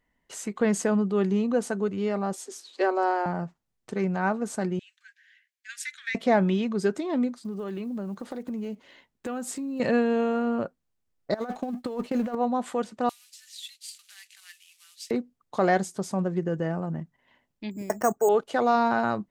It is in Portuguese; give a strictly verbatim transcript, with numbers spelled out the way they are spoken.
que se conheceu no Duolingo, essa guria, ela, assis- ela treinava essa língua. Eu não sei como é que é amigos, eu tenho amigos no Duolingo, mas nunca falei com ninguém. Então, assim, ãh, ela contou que ele dava uma força para ela não desistir de estudar aquela língua. Não sei qual era a situação da vida dela, né? E Uhum. acabou que ela